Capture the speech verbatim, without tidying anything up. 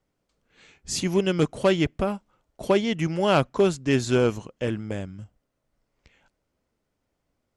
Si vous ne me croyez pas, croyez du moins à cause des œuvres elles-mêmes.